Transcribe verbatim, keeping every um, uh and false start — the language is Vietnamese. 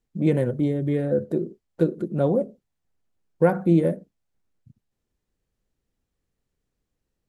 Bia này là bia bia tự tự tự nấu ấy, craft beer ấy.